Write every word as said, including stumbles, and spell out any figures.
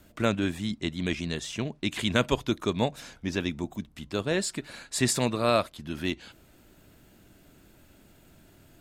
plein de vie et d'imagination, écrit n'importe comment, mais avec beaucoup de pittoresque. C'est Sandrard qui devait